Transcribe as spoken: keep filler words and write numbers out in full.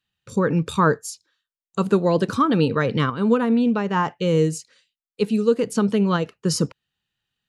important parts of the world economy right now. And what I mean by that is, if you look at something like the support